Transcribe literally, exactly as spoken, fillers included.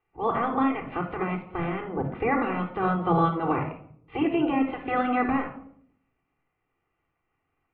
We'll outline a customized plan with clear milestones along the way. See if you can get to feeling your best.